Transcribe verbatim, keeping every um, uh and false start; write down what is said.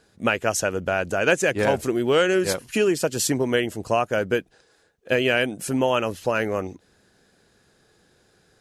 make us have a bad day. That's how yeah. confident we were. And it was yeah. purely such a simple meeting from Clarko. But, uh, you know, and for mine, I was playing on